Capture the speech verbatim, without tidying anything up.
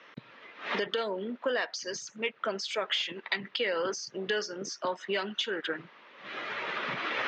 The dome collapses mid-construction and kills dozens of young children.